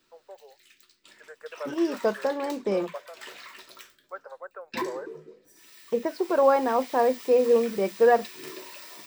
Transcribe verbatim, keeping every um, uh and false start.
Un poco. ¿Qué te, qué te parece? Sí, totalmente. Cuéntame, cuéntame un poco, a ver. Está súper buena, vos sabés que es de un director